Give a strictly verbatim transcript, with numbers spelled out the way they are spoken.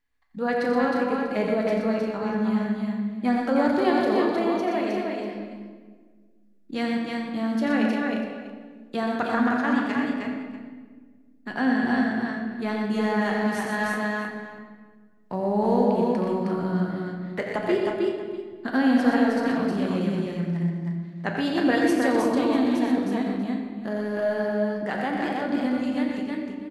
Dua cowok titik eh dua cewek awalnya. Yang keluar tuh yang cowok apa yang cewek ya? Yang yang yang cewek cewek. Yang pertama kali kan kan. Heeh, heeh, yang dia bisa. Oh gitu. Tapi tapi heeh yang suara suara oh iya iya iya benar. Tapi ini berarti cowoknya yang satunya eh enggak ganti atau diganti ganti ganti.